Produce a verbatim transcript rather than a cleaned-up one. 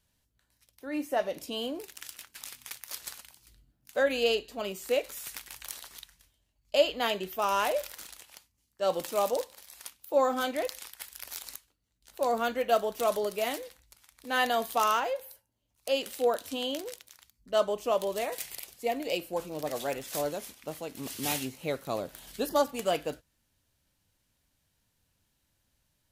three seventeen, thirty-eight twenty-six, eight ninety-five, double trouble, four hundred, four hundred, double trouble again, nine oh five, eight fourteen, double trouble there. See, I knew eight fourteen was like a reddish color. That's that's like Maggie's hair color. This must be like the